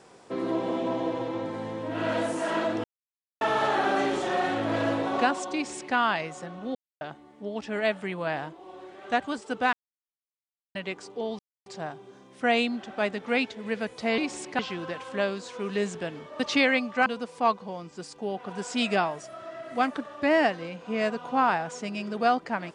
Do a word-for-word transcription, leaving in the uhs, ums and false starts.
Gusty skies and water, water everywhere. That was the back of Benedict's altar, framed by the great river Tejo that flows through Lisbon. The cheering drum of the foghorns, the squawk of the seagulls. One could barely hear the choir singing the welcoming.